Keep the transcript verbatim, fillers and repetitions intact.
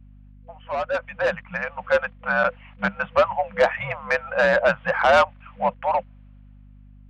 هم سعداء بذلك لأنه كانت بالنسبة لهم جحيم من الزحام والطرق